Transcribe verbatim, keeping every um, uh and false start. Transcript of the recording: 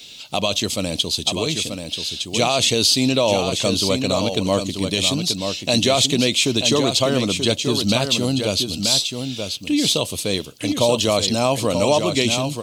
about your financial situation. Your financial situation. Josh has seen it all Josh when it comes to economic and market conditions, and, market and Josh can make sure that your retirement sure objectives your retirement match, your match your investments. Do yourself a favor Do and call Josh now for a no obligation